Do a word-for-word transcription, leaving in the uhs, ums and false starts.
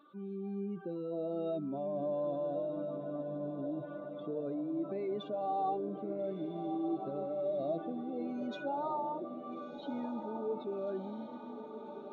记得吗？所以悲伤着你的悲伤，幸福着你。